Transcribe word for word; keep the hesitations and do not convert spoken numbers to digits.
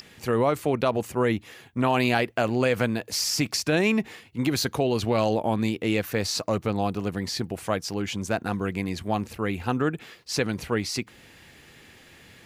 Through oh four three three, nine eight, one one, one six. You can give us a call as well on the E F S open line delivering simple freight solutions. That number again is one three hundred, seven three six.